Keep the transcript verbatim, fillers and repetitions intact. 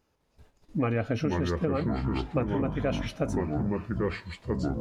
Maria Jesus Esteban, matematika sustatzen da. Matematika sustatzen da.